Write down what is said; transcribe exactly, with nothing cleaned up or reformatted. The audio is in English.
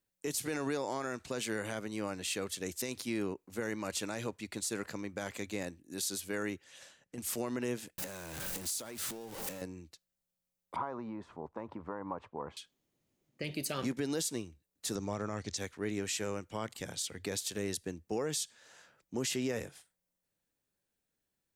It's been a real honor and pleasure having you on the show today. Thank you very much, and I hope you consider coming back again. This is very informative, uh, insightful, and highly useful. Thank you very much, Boris. Thank you, Tom. You've been listening to the Modern Architect radio show and podcast. Our guest today has been Boris Moshiev.